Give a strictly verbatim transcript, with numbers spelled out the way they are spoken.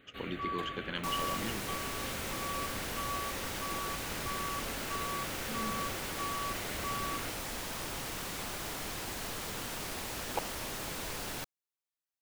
los políticos que tenemos ahora mismo.